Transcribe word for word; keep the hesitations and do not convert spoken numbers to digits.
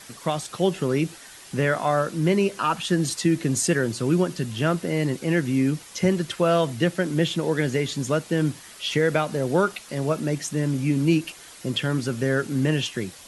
cross-culturally, there are many options to consider. And so we want to jump in and interview ten to twelve different mission organizations, let them share about their work and what makes them unique in terms of their ministry.